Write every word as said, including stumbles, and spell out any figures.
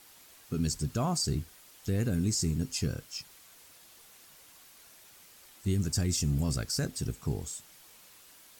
but Mister Darcy they had only seen at church. The invitation was accepted, of course,